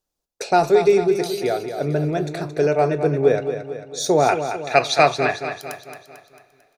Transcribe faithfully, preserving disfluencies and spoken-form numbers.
Claddwyd ei weddillion ym mynwent capel yr Annibynwyr, Soar, Carsafne.